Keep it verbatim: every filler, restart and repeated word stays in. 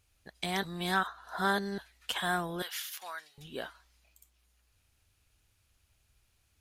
Anaheim, California.